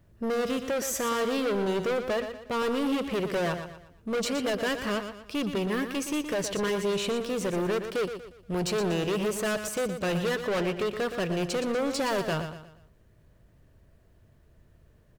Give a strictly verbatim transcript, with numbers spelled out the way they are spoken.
मेरी तो सारी उम्मीदों पर पानी ही फिर गया। मुझे लगा था कि बिना किसी कस्टमाइजेशन की जरूरत के मुझे मेरे हिसाब से बढ़िया क्वालिटी का फर्नीचर मिल जाएगा।